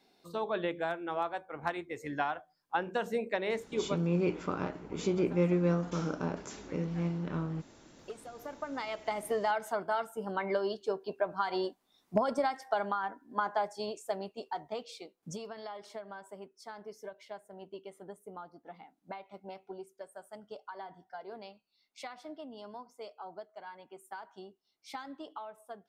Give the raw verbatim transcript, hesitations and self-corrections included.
उत्सव को लेकर नवागत प्रभारी तहसीलदार अंतर सिंह कनेश की उपस्थिति इस अवसर पर नायब तहसीलदार सरदार सिंह मंडलोई, चौकी प्रभारी भोजराज परमार, माताजी समिति अध्यक्ष जीवनलाल शर्मा सहित शांति सुरक्षा समिति के सदस्य मौजूद रहे। बैठक में पुलिस प्रशासन के आला अधिकारियों ने शासन के नियमों से अवगत कराने के साथ ही शांति और सद